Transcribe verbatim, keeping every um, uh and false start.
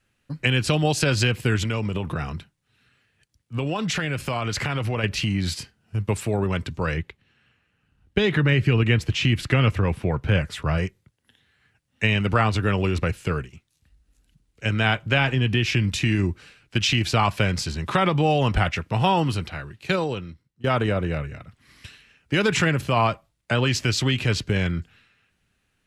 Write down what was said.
And it's almost as if there's no middle ground. The one train of thought is kind of what I teased before we went to break. Baker Mayfield against the Chiefs going to throw four picks, right? And the Browns are going to lose by thirty. And that, that in addition to the Chiefs' offense is incredible, and Patrick Mahomes and Tyreek Hill and yada, yada, yada, yada. The other train of thought, at least this week, has been